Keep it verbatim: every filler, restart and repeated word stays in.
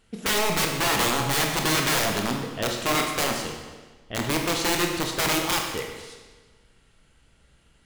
He found that building had to be abandoned as too expensive, and he proceeded to study optics.